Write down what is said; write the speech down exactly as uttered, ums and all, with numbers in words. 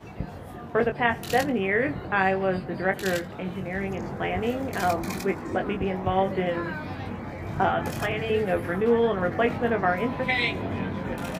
For the past seven years, I was the Director of Engineering and Planning, um, which let me be involved in uh, the planning of renewal and replacement of our infrastructure.